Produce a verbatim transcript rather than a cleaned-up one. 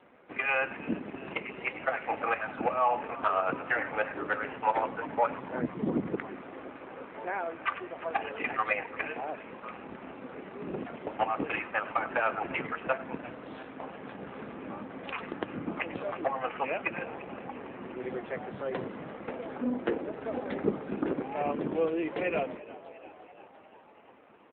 Good. Tracking coming as well. Uh, steering committed are very small at this point. Attitude remains good. Velocity is five thousand feet per second. Performance looks good. We're going to check the site. Um, well, you paid us.